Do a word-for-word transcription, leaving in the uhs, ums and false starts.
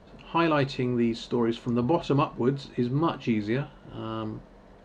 highlighting these stories from the bottom upwards is much easier. Um,